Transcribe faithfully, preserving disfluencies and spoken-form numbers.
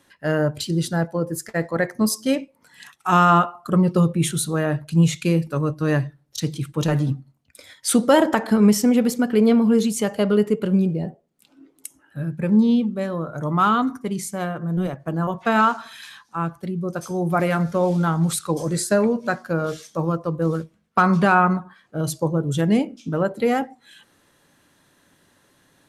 přílišné politické korektnosti. A kromě toho píšu svoje knížky, tohleto je třetí v pořadí. Super, tak myslím, že bychom klidně mohli říct, jaké byly ty první dvě. První byl román, který se jmenuje Penelopea a který byl takovou variantou na mužskou Odyseu, tak tohleto byl Pandán z pohledu ženy, beletrie.